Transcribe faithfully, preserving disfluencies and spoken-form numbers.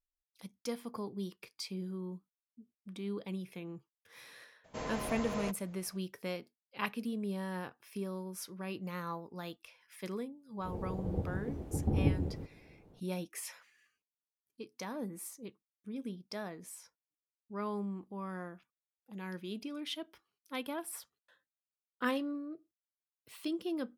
a difficult week to do anything. A friend of mine said this week that academia feels right now like fiddling while Rome burns, and yikes. It does. It really does. Rome or an R V dealership, I guess. I'm thinking